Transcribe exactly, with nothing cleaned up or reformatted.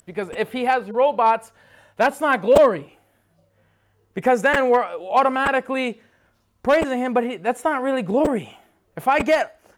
Because if he has robots, that's not glory. Because then we're automatically praising him, but he, that's not really glory. If I get